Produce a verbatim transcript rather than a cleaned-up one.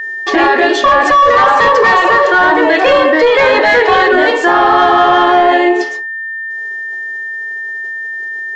Der Schwarz verlassen Tage, beginnt die ewige Zeit.